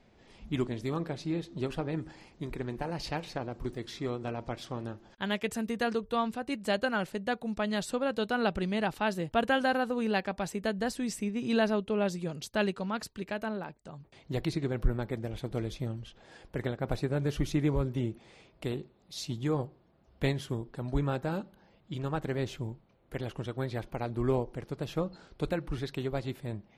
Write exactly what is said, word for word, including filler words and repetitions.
I el que ens diuen que sí és, ja ho sabem, incrementar la xarxa de protecció de la persona. En aquest sentit, el doctor ha enfatitzat en el fet d'acompanyar sobretot en la primera fase, per tal de reduir la capacitat de suïcidi i les autolesions, tal com ha explicat en l'acte. I aquí sí que ve el problema aquest de les autolesions, perquè la capacitat de suïcidi vol dir que si jo penso que em vull matar i no m'atreveixo per les conseqüències, per al dolor, per tot això, tot el procés que jo vagi fent